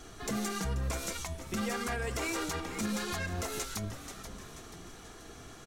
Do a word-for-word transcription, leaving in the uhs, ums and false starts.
Y en Medellín